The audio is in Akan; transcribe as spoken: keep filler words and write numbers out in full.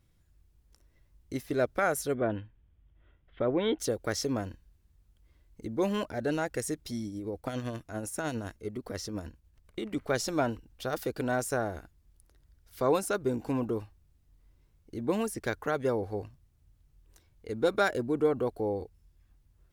Efila pass reba no, fa w'enyi kyerɛ Kwahyeman. Ibohu adan akɛse pii wɔ kwan ho ansa na edu Kwahyeman. Idu Kwahyeman traffic no ase a, fa wo nsa benkum do. Ibohu sikakorabea wɔ hɔ. Ɛbɛba Ebodɔ dɔkɔɔ.